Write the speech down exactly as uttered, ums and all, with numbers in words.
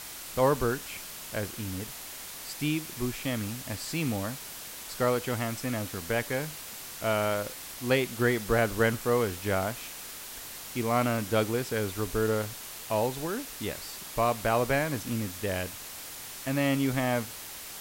Thora Birch as Enid, Steve Buscemi as Seymour, Scarlett Johansson as Rebecca, uh, late great Brad Renfro as Josh, Ilana Douglas as Roberta Allsworth, yes, Bob Balaban as Enid's dad, and then you have